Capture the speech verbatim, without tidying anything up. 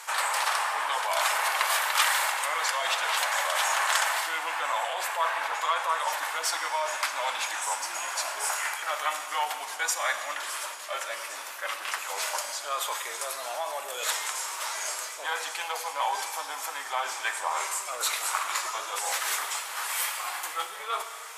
Wunderbar. Ja, das reicht ja schon. Ich will wohl gerne auch auspacken. Ich habe drei Tage auf die Presse gewartet, die sind auch nicht gekommen. Die liegt zu doof. Ja, dran glauben muss besser ein Hund als ein Kind. Kann ich jetzt nicht auspacken. Ja, ist okay. Lass uns mal machen, oder? Okay. Er hat die Kinder von, der Auto, von, den, von den Gleisen weggehalten. Alles klar. Die müssen wir selber umgehen. Und dann, wie gesagt,